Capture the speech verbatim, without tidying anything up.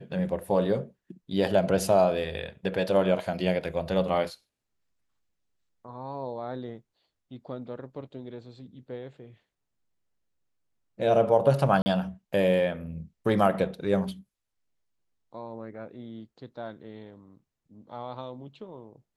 de mi portfolio y es la empresa de, de petróleo argentina que te conté la otra vez. Oh, vale. ¿Y cuándo reportó ingresos y Y P F? Eh, reportó esta mañana, eh, pre-market, digamos. Oh my God. ¿Y qué tal? Em, ¿ha bajado mucho?